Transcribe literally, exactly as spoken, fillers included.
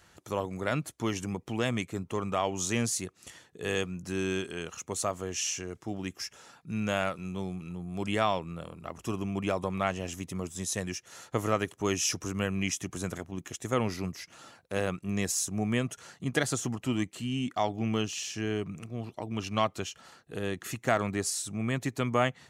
Pedrógão Grande, depois de uma polémica em torno da ausência de responsáveis públicos na, no, no memorial, na, na abertura do memorial de homenagem às vítimas dos incêndios. A verdade é que depois o Primeiro-Ministro e o Presidente da República estiveram juntos uh, nesse momento. Interessa sobretudo aqui algumas, uh, algumas notas uh, que ficaram desse momento e também